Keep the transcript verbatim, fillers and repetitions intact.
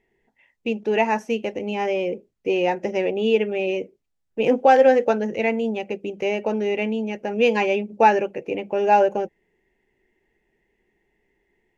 pinturas así que tenía de, de antes de venirme. Mi- Un cuadro de cuando era niña, que pinté de cuando yo era niña también. Ahí hay un cuadro que tiene colgado de cuando